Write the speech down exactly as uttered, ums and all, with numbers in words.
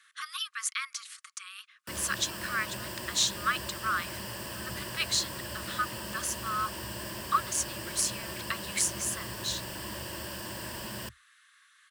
Her neighbours entered for the day with such encouragement as she might derive from the conviction of having thus far honestly pursued a useless search.